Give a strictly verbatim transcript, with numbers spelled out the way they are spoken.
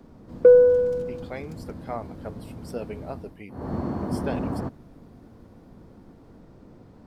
He claims that karma comes from serving other people instead of